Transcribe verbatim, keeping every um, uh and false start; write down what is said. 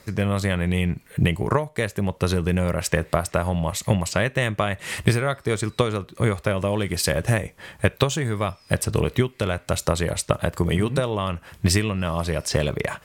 sitten asiani niin, niin kuin rohkeasti, mutta silti nöyrästi, että päästään hommassa, hommassa eteenpäin. Niin se reaktio siltä toiselta johtajalta olikin se, että hei, että tosi hyvä, että sä tulit juttelemaan tästä asiasta, että kun me jutellaan, niin silloin ne asiat selviää.